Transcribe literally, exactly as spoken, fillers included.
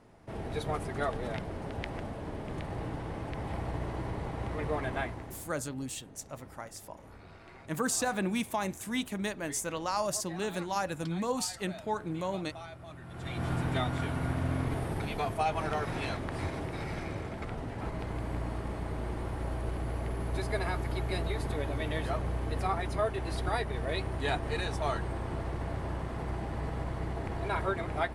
It just wants to go, yeah. We're going tonight. Resolutions of a Christ follower. In verse seven, we find three commitments that allow us to live in light of the most important moment. About five hundred R P M. Just gonna have to keep getting used to it. I mean, there's, yep. it's it's hard to describe it, right? Yeah, it is hard. I'm not hurting. I,